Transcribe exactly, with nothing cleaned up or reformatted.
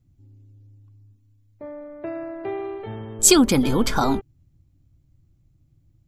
就诊流程：